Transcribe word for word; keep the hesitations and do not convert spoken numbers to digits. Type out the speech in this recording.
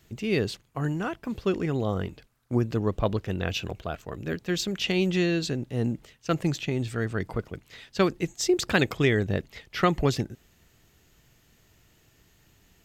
ideas are not completely aligned with the Republican national platform. There, there's some changes, and, and some things change very, very quickly. So it seems kind of clear that Trump wasn't